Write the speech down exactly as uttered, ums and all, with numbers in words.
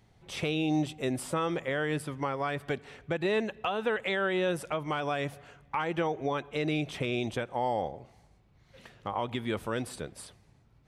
change in some areas of my life, but, but in other areas of my life, I don't want any change at all. I'll give you a for instance.